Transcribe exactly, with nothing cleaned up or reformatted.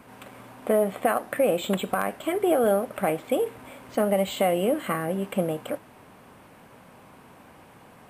The felt creations you buy can be a little pricey, so I'm going to show you how you can make your